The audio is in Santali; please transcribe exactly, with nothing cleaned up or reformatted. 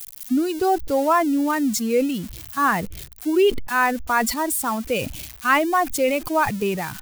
ᱱᱩᱭ ᱫᱚ ᱛᱚᱣᱟ ᱧᱩᱣᱟᱱ ᱡᱤᱭᱟᱹᱞᱤ ᱟᱨ ᱠᱩᱬᱤᱫ ᱟᱨ ᱯᱟᱡᱷᱟᱲ ᱥᱟᱶᱛᱮ ᱟᱭᱢᱟ ᱪᱮᱬᱮ ᱠᱚᱣᱟᱜ ᱰᱮᱨᱟ ᱾